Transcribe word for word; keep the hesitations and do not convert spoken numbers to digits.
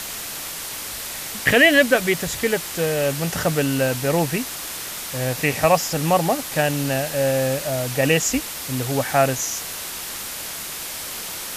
خلينا نبدأ بتشكيلة المنتخب البيروفي. في حراسة المرمى كان جاليسي اللي هو حارس